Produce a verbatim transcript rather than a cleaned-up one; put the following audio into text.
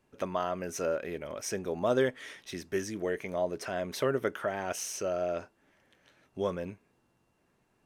The mom is a you know a single mother. She's busy working all the time, sort of a crass uh, woman.